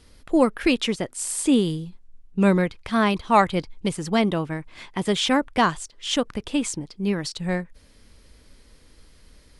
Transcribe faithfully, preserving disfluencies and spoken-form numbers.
"Poor creatures at sea," murmured kind-hearted Missus Wendover, as a sharp gust shook the casement nearest to her.